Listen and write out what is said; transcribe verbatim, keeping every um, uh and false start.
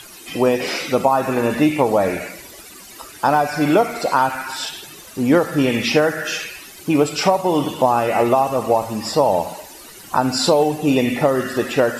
with the Bible in a deeper way. And as he looked at the European church, he was troubled by a lot of what he saw. And so he encouraged the church